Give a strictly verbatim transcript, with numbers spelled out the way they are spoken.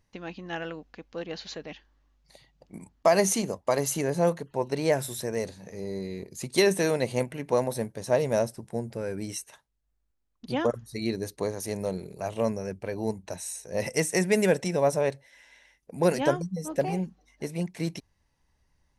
imaginar algo que podría suceder. Parecido, parecido, es algo que podría suceder. Eh, si quieres te doy un ejemplo y podemos empezar y me das tu punto de vista. Y ¿Ya? podemos seguir después haciendo el- la ronda de preguntas. Eh, es, es bien divertido, vas a ver. Bueno, y ¿Ya? también es, Ok. también es bien crítico.